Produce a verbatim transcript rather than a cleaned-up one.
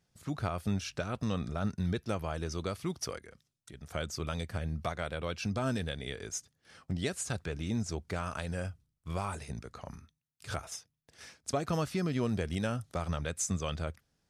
Flughafen starten und landen mittlerweile sogar Flugzeuge. Jedenfalls solange kein Bagger der Deutschen Bahn in der Nähe ist. Und jetzt hat Berlin sogar eine Wahl hinbekommen. Krass. zwei Komma vier Millionen Berliner waren am letzten Sonntag